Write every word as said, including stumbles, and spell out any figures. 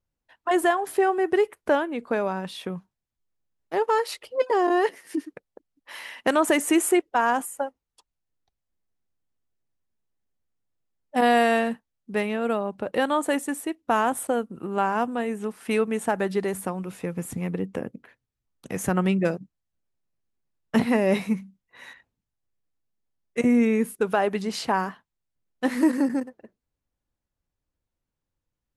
Mas é um filme britânico, eu acho. Eu acho que é. Eu não sei se se passa. É, bem Europa. Eu não sei se se passa lá, mas o filme, sabe, a direção do filme, assim, é britânica. Se eu não me engano. É. Isso, vibe de chá.